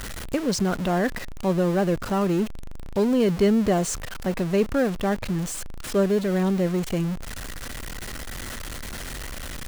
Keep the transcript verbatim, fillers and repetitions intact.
It was not dark, although rather cloudy. Only a dim dusk, like a vapor of darkness, floated around everything.